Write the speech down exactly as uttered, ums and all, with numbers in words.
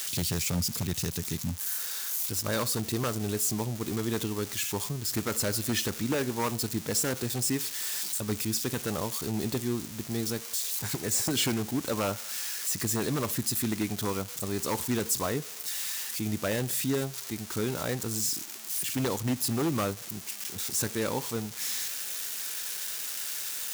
gleiche Chancenqualität dagegen. Das war ja auch so ein Thema, also in den letzten Wochen wurde immer wieder darüber gesprochen, das Clipper sei so viel stabiler geworden, so viel besser defensiv, aber Griesbeck hat dann auch im Interview mit mir gesagt, es ist schön und gut, aber sie kassieren halt immer noch viel zu viele Gegentore, also jetzt auch wieder zwei, gegen die Bayern vier, gegen Köln eins, also sie spielen ja auch nie zu null mal, und das sagt er ja auch, wenn